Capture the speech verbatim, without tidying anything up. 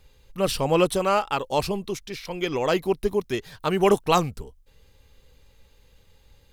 আপনার সমালোচনা আর অসন্তুষ্টির সঙ্গে লড়াই করতে করতে আমি বড় ক্লান্ত।